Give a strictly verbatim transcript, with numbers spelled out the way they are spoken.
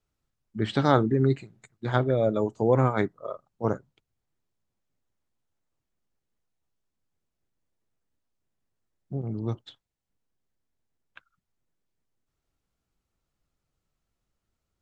بيشتغل على الفيديو ميكنج. دي حاجة لو طورها هيبقى مرعب. مم، بالظبط.